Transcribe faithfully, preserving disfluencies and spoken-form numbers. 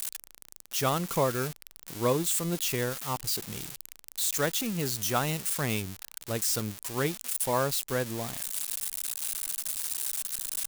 John Carter rose from the chair opposite me, stretching his giant frame like some great forest-bred lion.